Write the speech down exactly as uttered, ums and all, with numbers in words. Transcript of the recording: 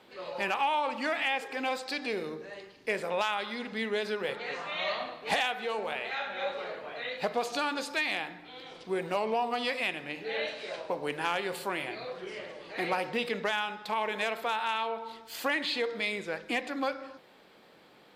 And all you're asking us to do is allow you to be resurrected. Have your way. Help us to understand we're no longer your enemy, but we're now your friend. And like Deacon Brown taught in Edify Hour, friendship means an intimate